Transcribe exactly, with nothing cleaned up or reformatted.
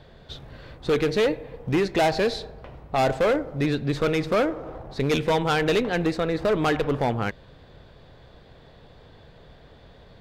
So you can say these classes are for these, this one is for single form handling and this one is for multiple form handling.